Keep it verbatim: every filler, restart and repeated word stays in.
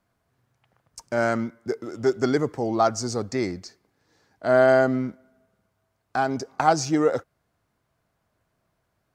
um, the, the, the Liverpool lads as I did. Um, and as you're at a